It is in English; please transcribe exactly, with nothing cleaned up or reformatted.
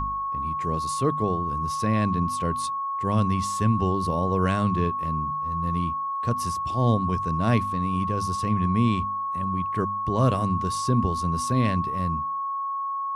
And he draws a circle in the sand and starts drawing these symbols all around it. And, and then he cuts his palm with a knife, and he does the same to me. And we drip blood on the symbols in the sand. And